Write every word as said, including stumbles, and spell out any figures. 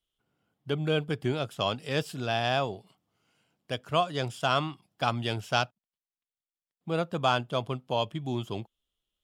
ดำเนินไปถึงอักษร S แล้วแต่เคราะห์ยังซ้ำกรรมยังซัดเมื่อรัฐบาลจอมพล ป.พิบูลสง